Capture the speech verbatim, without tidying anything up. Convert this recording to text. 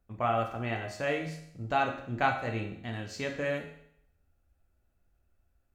temporada dos también en el seis, Dark Gathering en el siete,